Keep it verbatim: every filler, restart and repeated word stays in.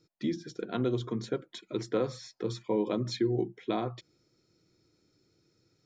Dies ist ein anderes Konzept als das, das Frau Randzio-Plath